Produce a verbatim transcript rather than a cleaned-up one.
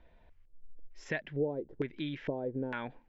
Set white with e five now.